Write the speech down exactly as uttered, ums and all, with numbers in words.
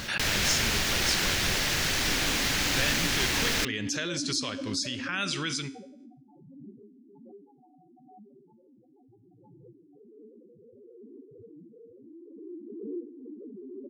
and see the place where he is. Then go quickly and tell his disciples he has risen.